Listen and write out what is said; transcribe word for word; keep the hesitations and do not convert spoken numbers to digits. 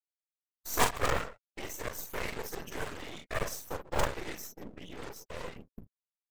Soccer is as famous in Germany as football is in the U S A.